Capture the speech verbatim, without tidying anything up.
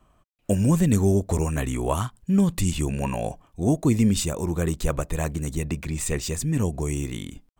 Ũmũthĩ nĩ gũgũkorwo na riũa, no ti hiũ mũno. Gũkũ ithimi cia ũrugarĩ ikĩambatĩra nginyagia degree Celsius mĩrongo ĩrĩ.